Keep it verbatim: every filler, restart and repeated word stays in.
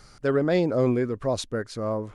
There remain only the prospects of